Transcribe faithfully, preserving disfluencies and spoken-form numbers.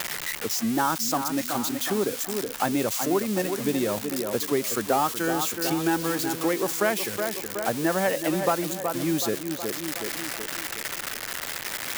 It's not something that comes intuitive. I made a forty minute video that's great for doctors, for team members. It's a great refresher. I've never had anybody use it